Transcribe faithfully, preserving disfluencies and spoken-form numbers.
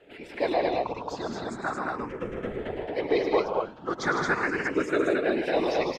Fiscal de la Corrupción del Estado. En béisbol, los Charros han realizado organizados